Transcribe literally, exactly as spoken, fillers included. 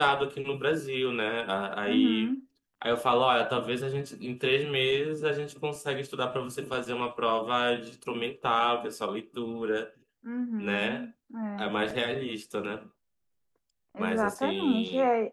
aqui no Brasil, né? A- Aí, Uhum. aí eu falo, olha, talvez a gente, em três meses, a gente consiga estudar para você fazer uma prova de instrumental, que é só leitura, né? Uhum. É É, mais realista, né? Mas exatamente. assim. É,